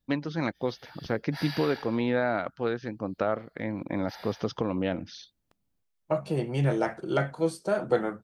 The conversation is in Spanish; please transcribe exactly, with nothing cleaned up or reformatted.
alimentos en la costa? O sea, ¿qué tipo de comida puedes encontrar en, en las costas colombianas? Ok, mira, la, la costa, bueno,